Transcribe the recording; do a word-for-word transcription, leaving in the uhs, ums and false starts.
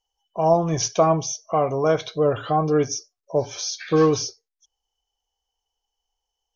Only stumps are left where hundreds of spruce